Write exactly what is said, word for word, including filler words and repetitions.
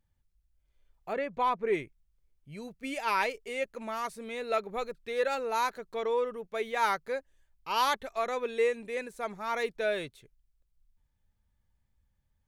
अरे बाप रे! यूपीआई एक मासमे लगभग तेरह लाख करोड़ रुपैयाक आठ अरब लेनदेन सम्हारैत अछि।